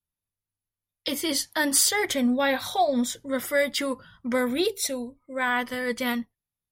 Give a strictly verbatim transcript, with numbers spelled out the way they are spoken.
It is uncertain why Holmes referred to Baritsu rather than